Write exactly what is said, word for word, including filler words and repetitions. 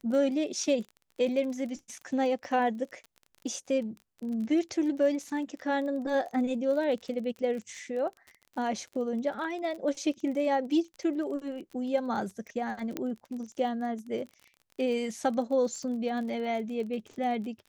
böyle şey ellerimize biz kına yakardık. İşte bir türlü böyle sanki karnında hani diyorlar ya kelebekler uçuşuyor aşık olunca. Aynen o şekilde ya bir türlü uy- uyuyamazdık yani uykumuz gelmezdi. Ee, sabah olsun bir an evvel diye beklerdik.